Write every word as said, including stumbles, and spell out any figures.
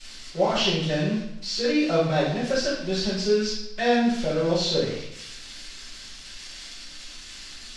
Washington, city of magnificent distances and federal city.